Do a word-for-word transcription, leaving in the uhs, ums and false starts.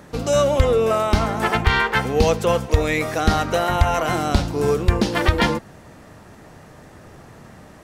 Dola waca tuing katara guru